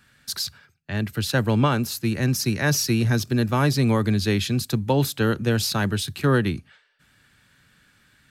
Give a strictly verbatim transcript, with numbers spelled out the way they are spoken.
And for several months, the N C S C has been advising organizations to bolster their cybersecurity.